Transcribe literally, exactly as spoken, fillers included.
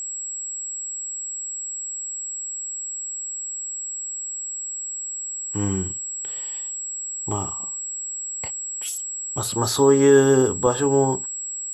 うん。まあ、まあ、そまあ、そういう場所も